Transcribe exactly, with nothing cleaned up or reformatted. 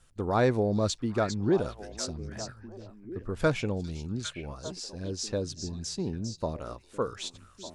The rival must be gotten rid of in some manner. The professional means was, as has been seen, thought of first.